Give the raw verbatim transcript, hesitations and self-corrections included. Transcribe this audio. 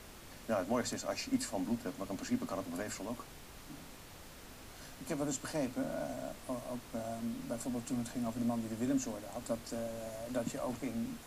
Ja, het mooiste is als je iets van bloed hebt, maar in principe kan het op weefsel ook. Ik heb wel eens begrepen, uh, ook uh, bijvoorbeeld toen het ging over de man die de Willemsorde had, dat, uh, dat je ook in